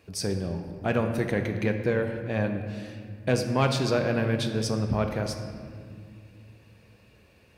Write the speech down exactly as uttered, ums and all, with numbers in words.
I'd say no. I don't think I could get there. And as much as I, and I mentioned this on the podcast,